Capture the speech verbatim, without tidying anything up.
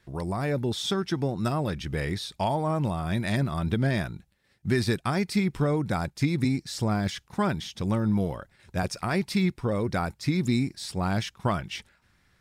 reliable, searchable knowledge base, all online and on demand. Visit itpro.tv slash crunch to learn more. That's itpro.tv slash crunch.